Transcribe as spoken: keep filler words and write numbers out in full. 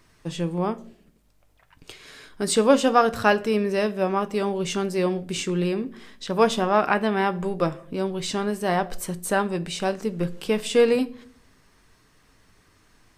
בשבוע. אז שבוע שעבר התחלתי עם זה, ואמרתי יום ראשון זה יום בישולים. שבוע שעבר אדם היה בובה. יום ראשון הזה היה פצצה, ובישלתי בכיף שלי.